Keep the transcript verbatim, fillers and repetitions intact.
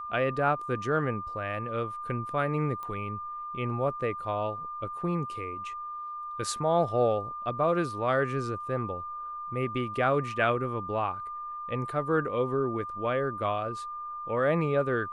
I adopt the German plan of confining the queen in what they call a queen cage. A small hole, about as large as a thimble, may be gouged out of a block and covered over with wire gauze or any other